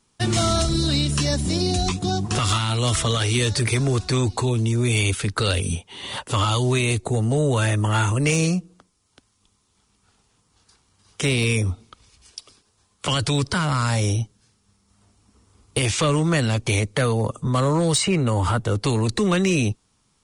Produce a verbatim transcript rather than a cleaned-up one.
Whakalo whalahia tu ke motu ko niwe whikai. Whakaue ko mua e mga hone. Ke whakatūtārai e wharumena ke he tau maroro sino hatau tūru tungani